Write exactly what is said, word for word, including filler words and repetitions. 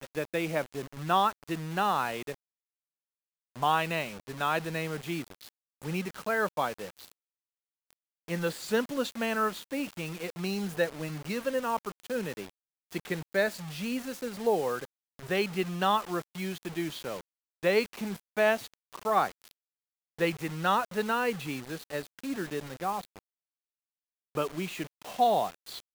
that they have not denied my name, denied the name of Jesus. We need to clarify this. In the simplest manner of speaking, it means that when given an opportunity to confess Jesus as Lord, they did not refuse to do so. They confessed Christ. They did not deny Jesus as Peter did in the gospel. But we should pause